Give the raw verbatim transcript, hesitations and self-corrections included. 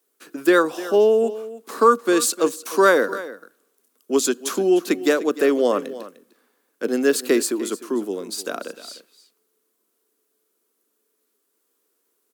Their whole purpose of prayer was a tool to get what they wanted. And in this case, it was approval and status.